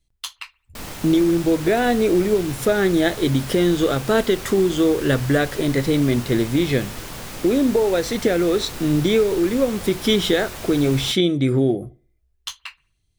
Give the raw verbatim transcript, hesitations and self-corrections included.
Ni wimbo gani uliomfanya Eddy Kenzo apate tuzo la Black Entertainment Television? Wimbo wa City Halls ndio uliomfikisha kwenye ushindi huu.